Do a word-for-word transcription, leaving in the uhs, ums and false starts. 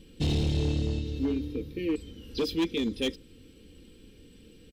With the P. This weekend, Texas.